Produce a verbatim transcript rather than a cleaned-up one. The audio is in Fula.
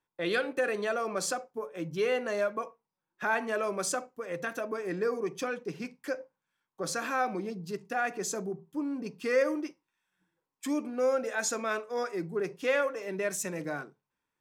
e yontere nyalawma sappo e jeenayaɓo ha nyalawma sappo e tataɓo e lewru colte hikka ko saha mo yejjittaake sabu pundi kewndi cuudnondi asaman o e gure kewɗe e nder Sénégal.